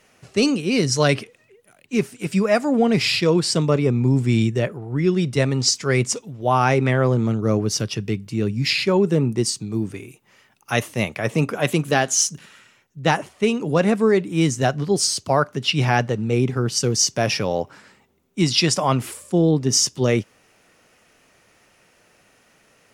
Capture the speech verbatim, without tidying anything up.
Thing is, like, if if you ever want to show somebody a movie that really demonstrates why Marilyn Monroe was such a big deal, you show them this movie. I think. I think. I think that's that thing. Whatever it is, that little spark that she had that made her so special is just on full display.